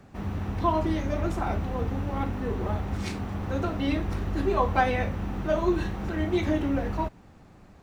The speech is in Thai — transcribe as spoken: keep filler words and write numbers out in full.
พ่อพี่ยังต้องรักษาตัวทุกวันอยู่อะแล้วตอนนี้ถ้าพี่ออกไปอะแล้วจะไม่มีใครดูแลครอบ